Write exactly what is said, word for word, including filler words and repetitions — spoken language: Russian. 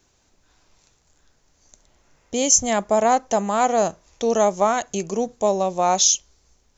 песня аппарат тамара турава и группа лаваш